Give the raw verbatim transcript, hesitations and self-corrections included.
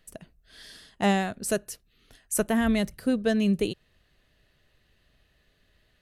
Eh, så, att, så att det här med att kubben inte är